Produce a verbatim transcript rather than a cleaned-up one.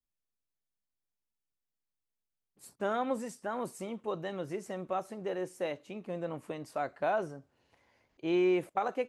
Estamos, estamos sim, podemos ir. Você me passa o endereço certinho, que eu ainda não fui em sua casa. E fala o que